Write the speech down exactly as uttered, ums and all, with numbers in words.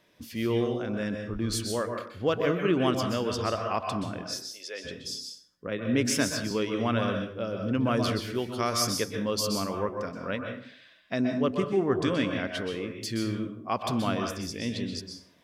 fuel and then produce work. What everybody wanted to know was how to optimize these engines, right? It makes sense. You, you want to uh, minimize your fuel costs and get the most amount of work done, right? And what people were doing, actually, to optimize these engines